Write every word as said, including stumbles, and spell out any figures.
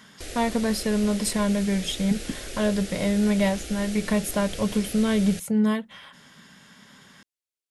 Arkadaşlarımla dışarıda görüşeyim. Arada bir evime gelsinler. Birkaç saat otursunlar, gitsinler.